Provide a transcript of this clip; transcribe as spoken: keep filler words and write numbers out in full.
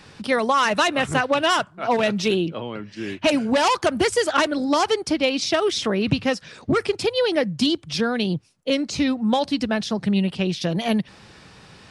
Here live. I messed that one up. O M G. O M G. Hey, welcome. This is, I'm loving today's show, Sri, because we're continuing a deep journey into multidimensional communication. And